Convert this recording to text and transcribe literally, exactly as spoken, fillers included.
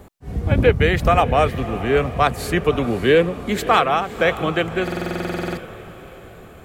O M D B está na base do governo, participa do governo e estará até quando ele desejar.